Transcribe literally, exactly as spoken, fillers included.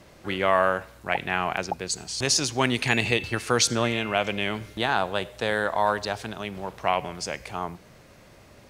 we are right now as a business. This is when you kind of hit your first million in revenue. Yeah, like there are definitely more problems that come.